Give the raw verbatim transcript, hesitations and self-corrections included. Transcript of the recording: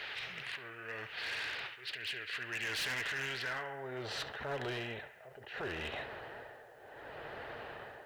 For uh, listeners here at Free Radio Santa Cruz, Al is currently up a tree.